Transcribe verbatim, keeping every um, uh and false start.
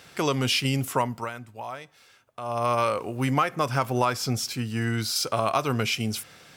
A machine from brand Y, uh, we might not have a license to use uh, other machines.